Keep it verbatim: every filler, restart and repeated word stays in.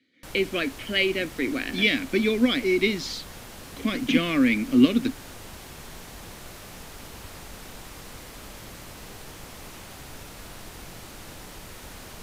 is like played everywhere. Yeah, but you're right, it is quite jarring a lot of the